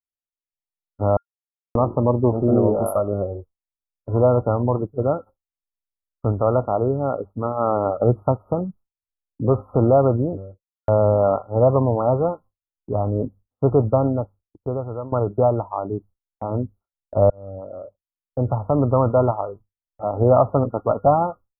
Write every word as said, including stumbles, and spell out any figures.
مثلا برضو في ممكن نبقى نبص عليها يعني. في لعبة كمان برضو كده كنت أقول لك عليها اسمها ريد فاكشن. بص اللعبة دي آه هي لعبة مميزة، يعني فكرة بقى إنك كده تدمر البيئة اللي حواليك، فاهم؟ آه أنت حرفيا بتدمر البيئة اللي حواليك. آه هي أصلا كانت وقتها